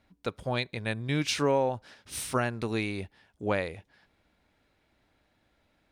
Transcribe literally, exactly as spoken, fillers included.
the point in a neutral, friendly way.